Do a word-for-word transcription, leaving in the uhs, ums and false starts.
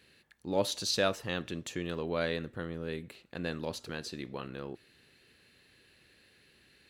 lost to Southampton two nil away in the Premier League, and then lost to Man City one nil.